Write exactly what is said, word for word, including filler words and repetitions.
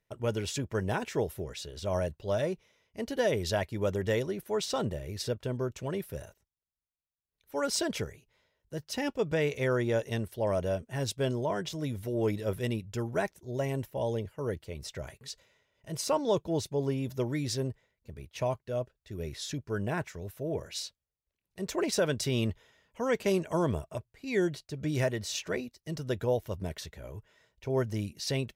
Whether supernatural forces are at play in today's AccuWeather Daily for Sunday, September twenty-fifth. For a century, the Tampa Bay area in Florida has been largely void of any direct landfalling hurricane strikes, and some locals believe the reason can be chalked up to a supernatural force. In twenty seventeen, Hurricane Irma appeared to be headed straight into the Gulf of Mexico toward the Saint